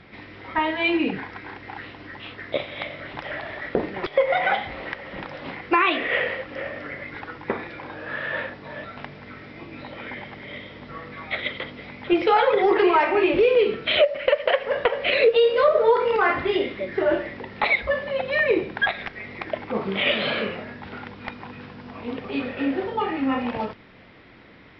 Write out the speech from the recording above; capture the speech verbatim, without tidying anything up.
Hi, baby. Mike. He's sort of walking like, what are you doing? He's not walking like this. So, what's he doing? He doesn't want me running more.